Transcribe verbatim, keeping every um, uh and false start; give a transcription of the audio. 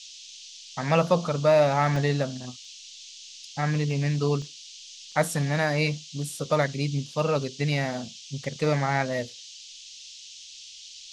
عمال افكر بقى هعمل ايه لما اعمل إيه اليومين دول. حاسس ان انا ايه لسه طالع جديد متفرج، الدنيا مكركبه معايا على الاخر.